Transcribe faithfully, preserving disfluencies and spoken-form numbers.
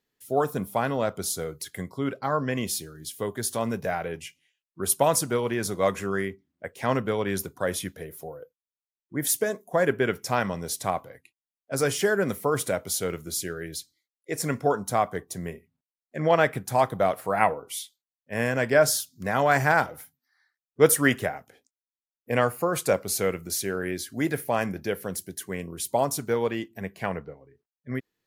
fourth and final episode to conclude our mini-series focused on the dadage, responsibility is a luxury, accountability is the price you pay for it. We've spent quite a bit of time on this topic. As I shared in the first episode of the series, it's an important topic to me, and one I could talk about for hours. And I guess now I have. Let's recap. In our first episode of the series, we defined the difference between responsibility and accountability. And we